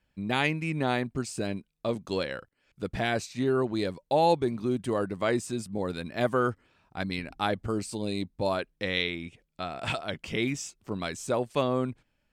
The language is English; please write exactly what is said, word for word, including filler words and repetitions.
ninety-nine percent of glare. The past year, we have all been glued to our devices more than ever. I mean, I personally bought a uh, a case for my cell phone